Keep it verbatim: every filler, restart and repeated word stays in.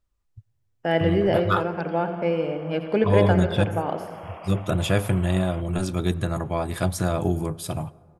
فلذيذة قوي بصراحة، أربعة كفاية يعني، هي في كل بريد اه على انا فكرة شايف، أربعة أصلا. بالظبط انا شايف ان هي مناسبة جدا اربعة، دي خمسة اوفر بصراحة.